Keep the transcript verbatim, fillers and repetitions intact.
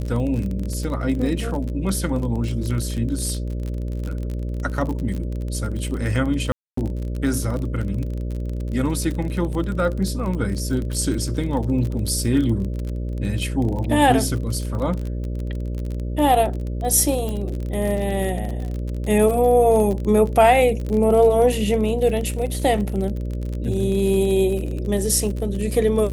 Então, sei lá, a ideia de ficar uma semana longe dos meus filhos acaba comigo, sabe? Tipo, é realmente algo pesado pra mim. E eu não sei como que eu vou lidar com isso não, velho. Você tem algum conselho? É, tipo, alguma cara, coisa que você possa falar? Cara, assim, é... eu... Meu pai morou longe de mim durante muito tempo, né? E... Mas assim, quando eu digo que ele morou